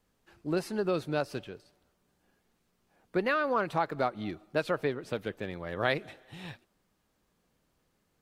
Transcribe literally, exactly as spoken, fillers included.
Listen to those messages. But now I want to talk about you. That's our favorite subject anyway, right?